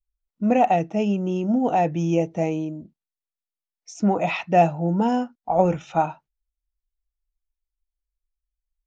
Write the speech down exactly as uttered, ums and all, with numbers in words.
امرأتين مؤابيتين اسم إحداهما عرفة